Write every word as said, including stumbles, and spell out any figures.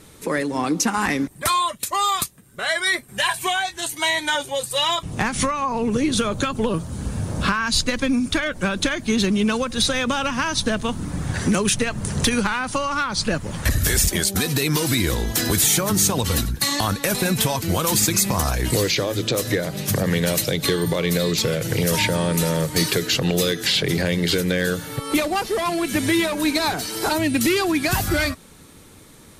for a long time. Donald Trump, baby! That's right, this man knows what's up. After all, these are a couple of high-stepping tur uh, turkeys, and you know what to say about a high-stepper. No step too high for a high-stepper. This is Midday Mobile with Sean Sullivan on F M Talk one oh six point five. Well, Sean's a tough guy. I mean, I think everybody knows that. You know, Sean, uh, he took some licks. He hangs in there. Yeah, what's wrong with the beer we got? I mean, the beer we got drank.